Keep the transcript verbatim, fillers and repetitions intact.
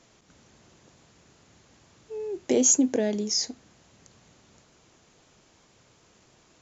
песни про алису